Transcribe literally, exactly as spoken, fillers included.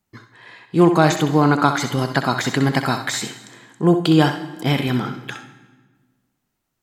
Julkaistu vuonna kaksituhattakaksikymmentäkaksi. Lukija Erja Manto.